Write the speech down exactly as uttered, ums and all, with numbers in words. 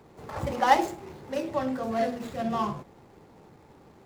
சரி guys wait பண்ணுங்க வர விஷயம்லாம்